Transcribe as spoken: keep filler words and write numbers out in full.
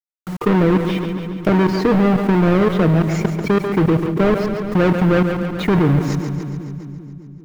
College est le second collège à n'accepter que des postgraduate students.